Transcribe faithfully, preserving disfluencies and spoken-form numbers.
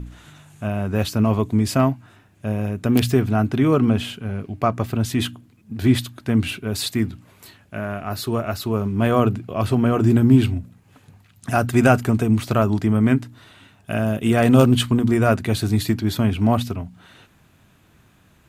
uh, desta nova Comissão. Uh, também esteve na anterior, mas uh, o Papa Francisco, visto que temos assistido uh, à, sua, à sua maior, ao seu maior dinamismo, à atividade que ele tem mostrado ultimamente, uh, e à enorme disponibilidade que estas instituições mostram